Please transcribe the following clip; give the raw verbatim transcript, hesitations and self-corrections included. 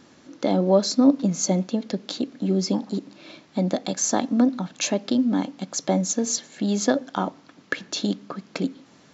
There was no incentive to keep using it, and the excitement of tracking my expenses fizzled out pretty quickly